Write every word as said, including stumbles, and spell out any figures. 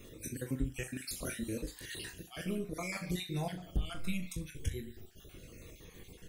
They're going to be there next five years. I don't know why are they not, are they into trade?